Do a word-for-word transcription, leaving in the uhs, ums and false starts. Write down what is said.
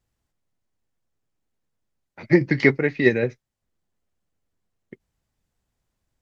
¿Tú qué prefieras?